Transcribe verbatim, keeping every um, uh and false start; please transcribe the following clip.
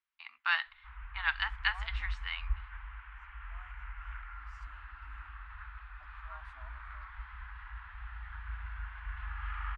But, you know, that's, that's interesting.